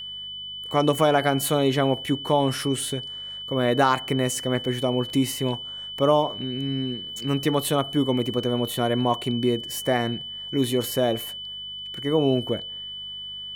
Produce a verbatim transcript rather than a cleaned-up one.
quando fai la canzone diciamo più conscious come Darkness, che a me è piaciuta moltissimo, però mh, non ti emoziona più come ti poteva emozionare Mockingbird, Stan, Lose Yourself, perché comunque